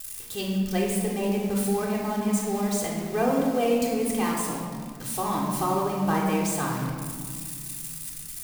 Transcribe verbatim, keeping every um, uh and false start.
The king placed the maiden before him on his horse and rode away to his castle, the fawn following by their side.